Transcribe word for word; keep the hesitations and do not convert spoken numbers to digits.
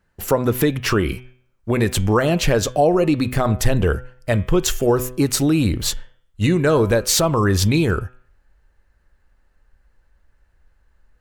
from the fig tree, when its branch has already become tender and puts forth its leaves, you know that summer is near.